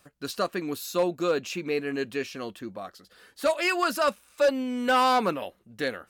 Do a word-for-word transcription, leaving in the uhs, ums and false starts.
The stuffing was so good, she made an additional two boxes. So it was a phenomenal dinner.